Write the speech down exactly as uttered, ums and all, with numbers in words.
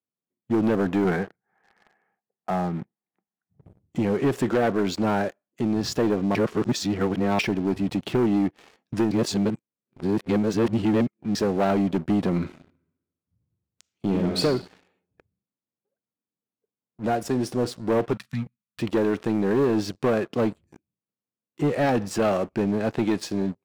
you'll never do it. Um, you know, if the grabber is not in this state of mind, we see here now treated with you to kill you, then gets him, he needs to allow you to beat him. You know, yes. So not saying it's the most well put together thing there is, but like it adds up, and I think it's an